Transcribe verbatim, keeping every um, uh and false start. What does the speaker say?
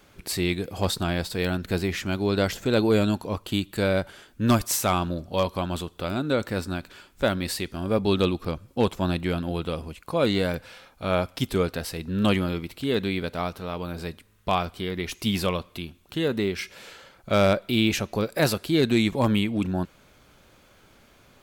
cég használja ezt a jelentkezési megoldást, főleg olyanok, akik nagy számú alkalmazottal rendelkeznek, felmész szépen a weboldalukra, ott van egy olyan oldal, hogy karrier, kitöltesz egy nagyon rövid kérdőívet, általában ez egy pár kérdés, tíz alatti kérdés, és akkor ez a kérdőív, ami úgymond